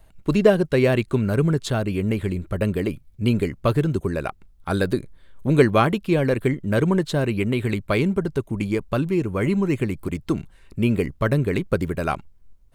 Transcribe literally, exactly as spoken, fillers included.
புதிதாகத் தயாரிக்கும் நறுமணச்சாறு எண்ணெய்களின் படங்களை நீங்கள் பகிர்ந்து கொள்ளலாம் அல்லது உங்கள் வாடிக்கையாளர்கள் நறுமணச்சாறு எண்ணெய்களைப் பயன்படுத்தக்கூடிய பல்வேறு வழிமுறைகள் குறித்தும் நீங்கள் படங்களைப் பதிவிடலாம்.